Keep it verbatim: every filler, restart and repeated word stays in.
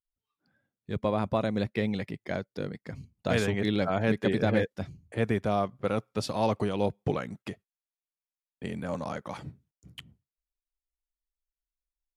jopa vähän paremmille kengillekin käyttöön, mikä, tai sukille, heti, mikä pitää vettä. Heti tämä periaatteessa alku- ja loppulenkki, niin ne on aika,